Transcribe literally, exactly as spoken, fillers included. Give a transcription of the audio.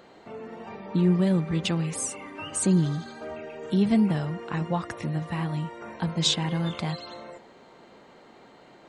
You will rejoice, singing, even though I walk through the valley of the shadow of death,